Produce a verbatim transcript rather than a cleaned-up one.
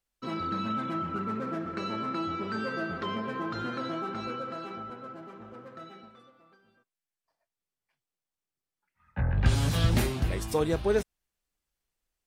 La historia puede